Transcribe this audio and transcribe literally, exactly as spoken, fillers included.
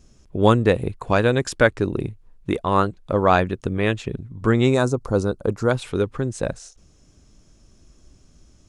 One day, quite unexpectedly, the aunt arrived at the mansion, bringing as a present a dress for the princess.